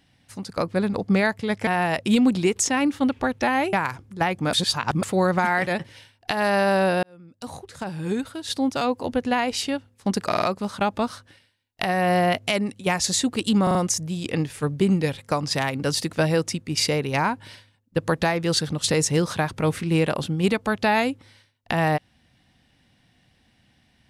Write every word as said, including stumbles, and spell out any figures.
Vond ik ook wel een opmerkelijke. Uh, je moet lid zijn van de partij. Ja, lijkt me samen voorwaarden. uh, een goed geheugen stond ook op het lijstje. Vond ik ook wel grappig. Uh, en ja, ze zoeken iemand die een verbinder kan zijn. Dat is natuurlijk wel heel typisch C D A. De partij wil zich nog steeds heel graag profileren als middenpartij. Uh,